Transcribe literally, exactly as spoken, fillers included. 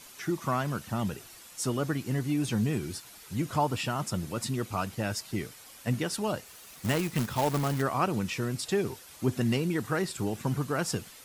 True crime or comedy, celebrity interviews or news, you call the shots on what's in your podcast queue. And guess what? Now you can call them on your auto insurance too with the Name Your Price tool from Progressive.